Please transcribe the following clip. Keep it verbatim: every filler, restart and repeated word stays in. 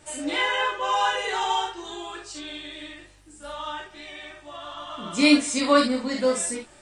День сегодня выдался